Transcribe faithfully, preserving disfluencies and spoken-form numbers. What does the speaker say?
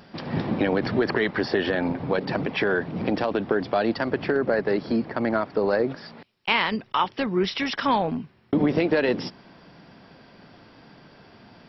You know, with, with great precision, what temperature, you can tell the bird's body temperature by the heat coming off the legs. And off the rooster's comb. We think that it's